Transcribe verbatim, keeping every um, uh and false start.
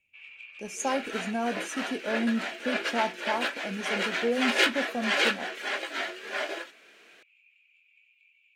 The site is now the city-owned Pritchard Park and is undergoing superfund cleanup.